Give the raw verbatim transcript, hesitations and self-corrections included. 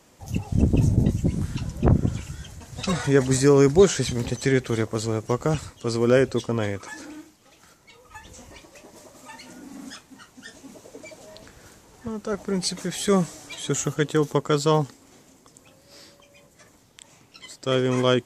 Я бы сделал и больше, если бы у меня территория позволяет. Пока позволяет только на этот. Ну так, в принципе, все. Все, что хотел, показал. Ставим лайки.